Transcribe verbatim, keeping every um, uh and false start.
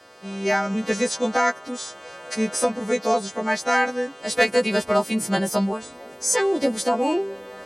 E há muitas vezes contactos que, que são proveitosos para mais tarde. As expectativas para o fim de semana são boas? São, o tempo está bom.